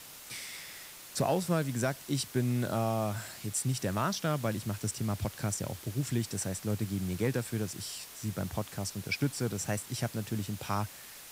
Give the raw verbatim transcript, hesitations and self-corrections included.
Zur Auswahl, wie gesagt, ich bin äh, jetzt nicht der Maßstab, weil ich mache das Thema Podcast ja auch beruflich. Das heißt, Leute geben mir Geld dafür, dass ich sie beim Podcast unterstütze. Das heißt, ich habe natürlich ein paar